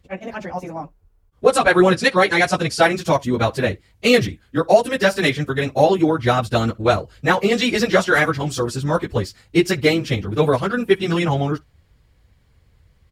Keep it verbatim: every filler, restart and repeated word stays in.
in the country all season long. What's up, everyone? It's Nick Wright, and I got something exciting to talk to you about today. Angie, your ultimate destination for getting all your jobs done well. Now, Angie isn't just your average home services marketplace. It's a game changer with over one hundred fifty million homeowners